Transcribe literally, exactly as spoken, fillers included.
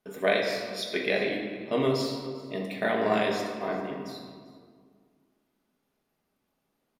with rice, spaghetti, hummus, and caramelized onions.